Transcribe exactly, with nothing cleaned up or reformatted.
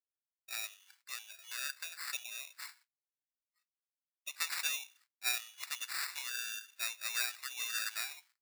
um, in America, somewhere else? Okay, so um, you think it's here, uh, around here where we are now?